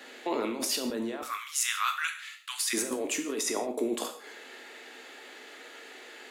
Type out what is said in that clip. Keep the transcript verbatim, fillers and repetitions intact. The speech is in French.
Un ancien bagnard, un misérable, dans ses aventures et ses rencontres.